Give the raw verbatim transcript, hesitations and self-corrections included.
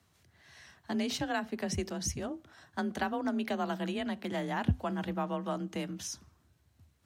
En eixa gràfica situació, entrava una mica d'alegria en aquella llar quan arribava el bon temps.